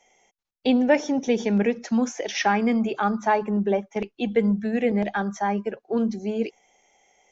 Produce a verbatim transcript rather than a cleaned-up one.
In wöchentlichem Rhythmus erscheinen die Anzeigenblätter Ibbenbürener Anzeiger und Wir.